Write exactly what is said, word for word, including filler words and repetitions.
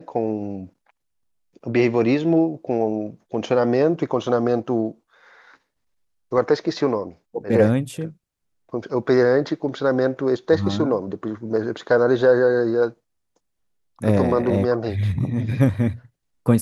com o behaviorismo, com condicionamento e condicionamento... Agora até esqueci o nome. Operante. É, operante e condicionamento... Eu até esqueci uhum. o nome. Depois a psicanálise já... já, já é, tomando é... minha mente.